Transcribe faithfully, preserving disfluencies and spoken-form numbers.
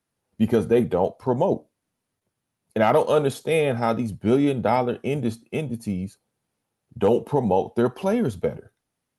because they don't promote. And I don't understand how these billion dollar entities don't promote their players better.